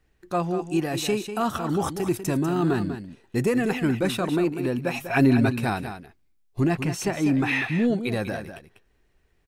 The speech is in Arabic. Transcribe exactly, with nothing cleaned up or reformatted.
إلى شيء آخر مختلف تماما. لدينا نحن البشر ميل إلى البحث عن المكانة، هناك سعي محموم إلى ذلك.